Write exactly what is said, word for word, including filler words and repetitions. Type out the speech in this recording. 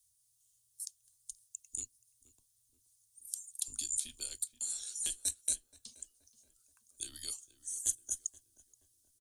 I'm getting feedback. There we go. There we go. There we go.